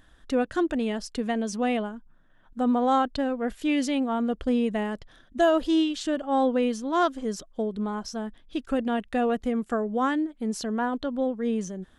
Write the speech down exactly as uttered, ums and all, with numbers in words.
to accompany us to Venezuela, the mulatto refusing on the plea that, though he should always love his old massa, he could not go with him for one insurmountable reason.